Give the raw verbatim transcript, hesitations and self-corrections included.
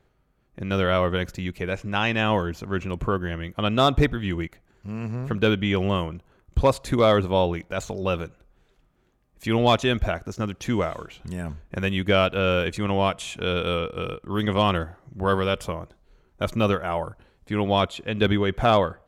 Another hour of N X T U K. That's nine hours of original programming on a non-pay-per-view week mm-hmm. from W W E alone, plus two hours of All Elite. That's eleven. If you want to watch Impact, that's another two hours. Yeah. And then you got, uh, if you want to watch uh, uh, Ring of Honor, wherever that's on, that's another hour. If you want to watch N W A Power,